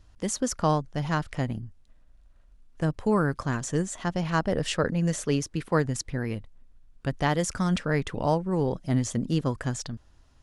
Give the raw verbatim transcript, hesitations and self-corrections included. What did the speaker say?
This was called the half-cutting. The poorer classes have a habit of shortening the sleeves before this period, but that is contrary to all rule and is an evil custom.